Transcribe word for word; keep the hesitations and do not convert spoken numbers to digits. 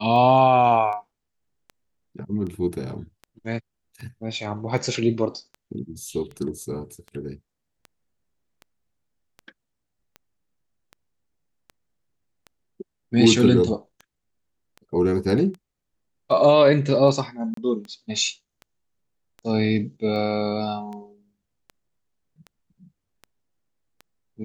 اه. يا عم الفوطة يا عم. ماشي. ماشي يا عم، واحد صفر ليك برضه. بالظبط، لسه واحد صفر ليه. قول ماشي، قول طب لي انت يلا. بقى. أقول أنا تاني. اه اه انت اه صح، انا دوري. ماشي. طيب آه